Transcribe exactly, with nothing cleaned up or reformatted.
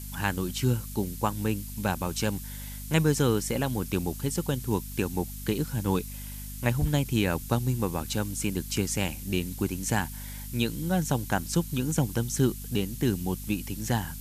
Hà Nội trưa cùng Quang Minh và Bảo Trâm. Ngay bây giờ sẽ là một tiểu mục hết sức quen thuộc, tiểu mục Ký ức Hà Nội. Ngày hôm nay thì Quang Minh và Bảo Trâm xin được chia sẻ đến quý thính giả những dòng cảm xúc, những dòng tâm sự đến từ một vị thính giả